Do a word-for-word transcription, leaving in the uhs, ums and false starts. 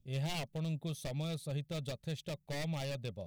ଏହା ଆପଣଙ୍କୁ ସମୟ ସହିତ ଯଥେଷ୍ଟ କମ୍ ଆୟ ଦେବ।